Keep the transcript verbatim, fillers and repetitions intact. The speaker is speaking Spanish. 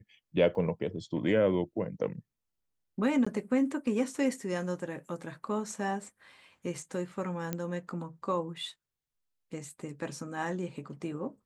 ya con lo que has estudiado? Cuéntame. Bueno, te cuento que ya estoy estudiando otra- otras cosas, estoy formándome como coach este, personal y ejecutivo.